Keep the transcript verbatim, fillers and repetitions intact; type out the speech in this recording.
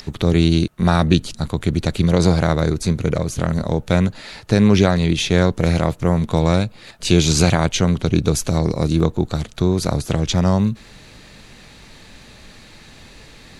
ktorý má byť ako keby takým rozohrávajúcim pred Australian Open. Ten mu žiaľ nevyšiel, prehral v prvom kole, tiež s hráčom, ktorý dostal divokú kartu, s Austrálčanom.